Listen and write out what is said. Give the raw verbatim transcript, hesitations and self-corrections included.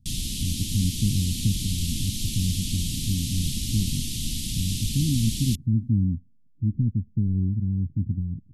Some type of story that I always think about.